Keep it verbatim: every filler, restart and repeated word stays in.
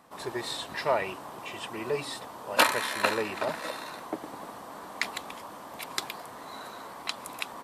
to this tray, which is released by pressing the lever.